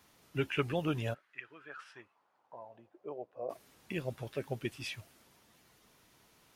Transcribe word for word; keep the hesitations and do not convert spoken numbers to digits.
Le club londonien est reversé en Ligue Europa et remporte la compétition.